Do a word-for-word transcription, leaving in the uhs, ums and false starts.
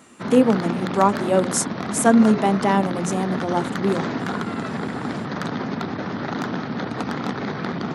Abelman, who brought the oats, suddenly bent down and examined the left wheel.